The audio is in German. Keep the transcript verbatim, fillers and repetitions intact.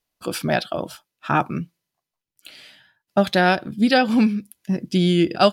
Griff mehr drauf haben. Auch da wiederum die auch